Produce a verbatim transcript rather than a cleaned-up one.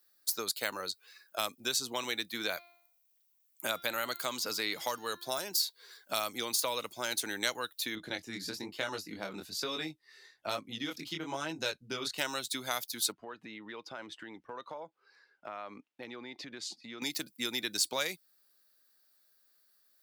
those cameras. Um, this is one way to do that. Uh, Panorama comes as a hardware appliance. Um, you'll install that appliance on your network to connect to the existing cameras that you have in the facility. Um, you do have to keep in mind that those cameras do have to support the real-time streaming protocol, um, and you'll need to dis- you'll need to you'll need a display.